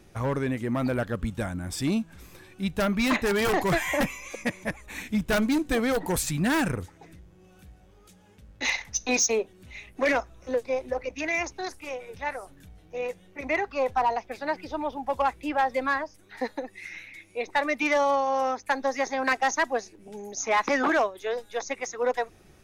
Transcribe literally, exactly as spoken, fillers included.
las órdenes que manda la capitana, ¿sí? Y también te veo co- y también te veo cocinar. Sí, sí. Bueno, lo que lo que tiene esto es que, claro, eh, primero que para las personas que somos un poco activas de más, estar metidos tantos días en una casa, pues se hace duro. Yo yo sé que seguro que